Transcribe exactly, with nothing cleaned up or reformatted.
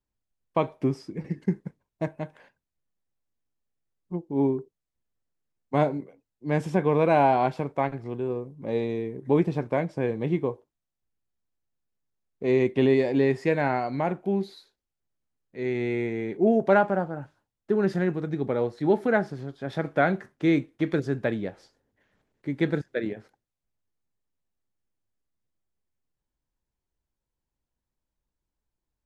Factus. Uh, ma- me haces acordar a, a Shark Tanks, boludo. Eh, ¿vos viste Shark Tanks en México? Eh, que le, le decían a Marcus. Eh, uh, pará, pará, pará. Tengo un escenario hipotético para vos. Si vos fueras a a Shark Tank, ¿qué, qué presentarías? ¿Qué, qué presentarías?